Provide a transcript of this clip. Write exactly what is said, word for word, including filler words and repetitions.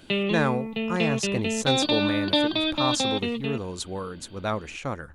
Now, I ask any sensible man if it was possible to hear those words without a shudder.